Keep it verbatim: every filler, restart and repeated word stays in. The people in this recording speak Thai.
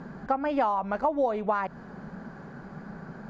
ก็ไม่ยอมมันก็โวยวาย